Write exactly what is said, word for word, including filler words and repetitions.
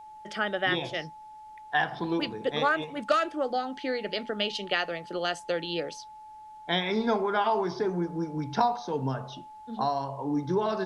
the time of action. Yes, absolutely. We've, and, gone, and, we've gone through a long period of information gathering for the last thirty years. And, and you know what I always say, we, we, we talk so much. Mm-hmm. uh, we do all this